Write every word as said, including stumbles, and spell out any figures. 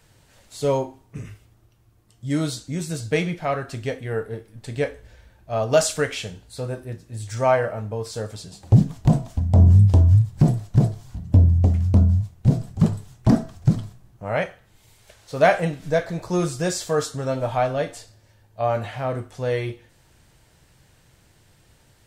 So use use this baby powder to get your to get uh, less friction, so that it is drier on both surfaces. All right. So that in, that concludes this first Mridanga highlight on how to play